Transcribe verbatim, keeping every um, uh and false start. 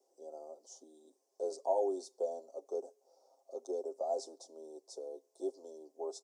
you know, and she has always been a good, a good advisor to me to give me worst